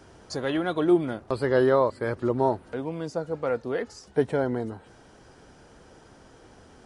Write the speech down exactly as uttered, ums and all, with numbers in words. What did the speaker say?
Se cayó una columna. No se cayó, se desplomó. ¿Algún mensaje para tu ex? Te echo de menos.